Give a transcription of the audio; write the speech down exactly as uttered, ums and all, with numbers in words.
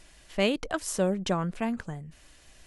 Fate of Sir John Franklin.